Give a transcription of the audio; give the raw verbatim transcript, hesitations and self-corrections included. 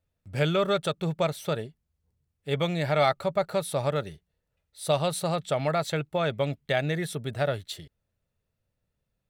ଭେଲୋର୍‌ର ଚତୁଃପାର୍ଶ୍ୱରେ ଏବଂ ଏହାର ଆଖପାଖ ସହରରେ ଶହ ଶହ ଚମଡ଼ା ଶିଳ୍ପ ଏବଂ ଟ୍ୟାନେରୀ ସୁବିଧା ରହିଛି ।